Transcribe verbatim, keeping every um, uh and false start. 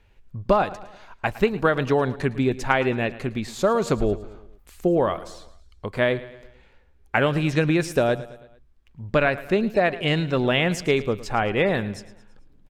But I think Brevin Jordan could be a tight end that could be serviceable for us, okay? I don't think he's going to be a stud, but I think that in the landscape of tight ends,